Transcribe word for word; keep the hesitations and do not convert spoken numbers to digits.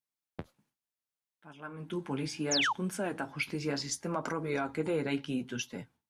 Parlamentu, polizia, hezkuntza eta justizia sistema propioak ere eraiki dituzte.